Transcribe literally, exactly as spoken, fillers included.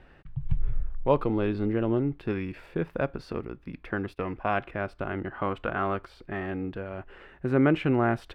Welcome, ladies and gentlemen, to the fifth episode of the Turn to Stone podcast. I'm your host, Alex, and uh, as I mentioned last